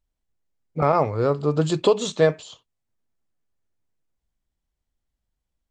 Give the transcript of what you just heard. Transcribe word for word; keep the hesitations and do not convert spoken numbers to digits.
Não, é do- do- de todos os tempos.